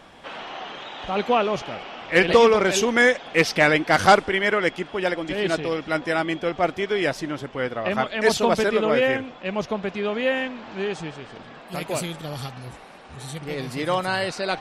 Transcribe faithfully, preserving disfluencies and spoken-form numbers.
Tal cual, Óscar. Él todo lo resume, es que al encajar primero el equipo ya le condiciona sí, sí. todo el planteamiento del partido y así no se puede trabajar. Hemos, hemos Eso va a ser lo que va a decir. Hemos competido bien, sí, sí, sí. sí. Hay que seguir trabajando. El Girona es el